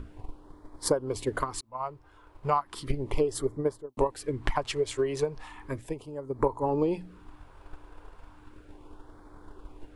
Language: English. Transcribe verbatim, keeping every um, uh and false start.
said Mister Casaubon, not keeping pace with Mister Brooks' impetuous reason and thinking of the book only.